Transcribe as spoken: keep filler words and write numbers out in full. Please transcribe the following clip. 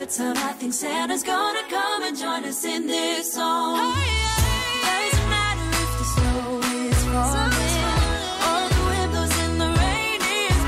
time I think Santa's gonna come and join us in this song. Oh, yeah. Doesn't matter if the snow is falling or the wind blows in the rain is